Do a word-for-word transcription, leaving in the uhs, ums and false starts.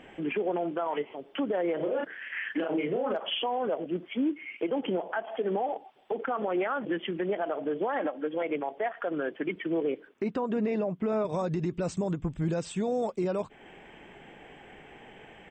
Du jour au lendemain, en laissant tout derrière eux, leur maison, leurs champs, leurs outils, et donc ils n'ont absolument aucun moyen de subvenir à leurs besoins, à leurs besoins élémentaires comme celui de se nourrir. Étant donné l'ampleur des déplacements de population, et alors